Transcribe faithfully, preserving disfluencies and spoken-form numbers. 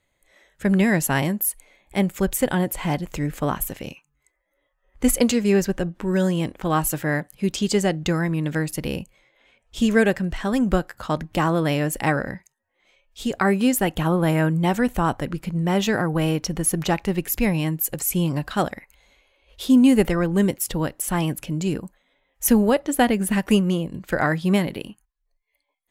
from neuroscience and flips it on its head through philosophy. This interview is with a brilliant philosopher who teaches at Durham University. He wrote a compelling book called Galileo's Error. He argues that Galileo never thought that we could measure our way to the subjective experience of seeing a color. He knew that there were limits to what science can do. So what does that exactly mean for our humanity?